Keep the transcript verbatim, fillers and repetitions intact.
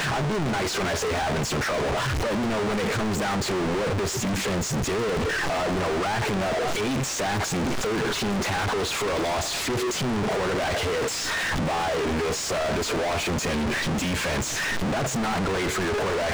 I'm being nice when I say having some trouble, but you know, when it comes down to what this defense did, uh, you know, racking up eight sacks and thirteen tackles for a loss, fifteen quarterback hits by this uh, this Washington defense. That's not great for your quarterback.